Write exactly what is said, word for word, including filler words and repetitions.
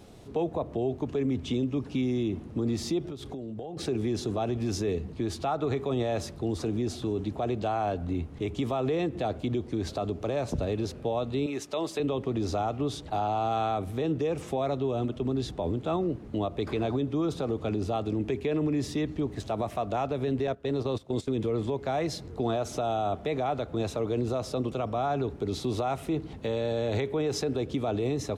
pouco a pouco permitindo que municípios com um bom serviço, vale dizer, que o Estado reconhece como um serviço de qualidade, equivalente àquilo que o Estado presta, eles podem, estão sendo autorizados a vender fora do âmbito municipal. Então, uma pequena agroindústria localizada num pequeno município que estava fadada a vender apenas aos consumidores locais, com essa pegada, com essa organização do trabalho pelo SUSAF, é, reconhecendo a equivalência,